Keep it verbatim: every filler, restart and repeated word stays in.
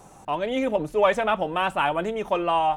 อ๋องั้นนี่คือผมซวยใช่ไหมผมมาสายวันที่มีคนรอ